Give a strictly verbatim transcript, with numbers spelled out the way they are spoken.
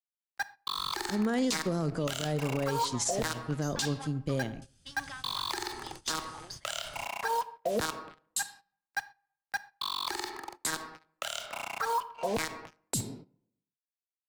I might as well go right away, she said, without looking back.